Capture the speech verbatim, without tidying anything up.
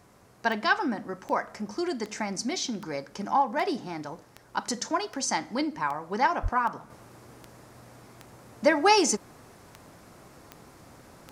But a government report concluded the transmission grid can already handle up to twenty percent wind power without a problem. There are ways of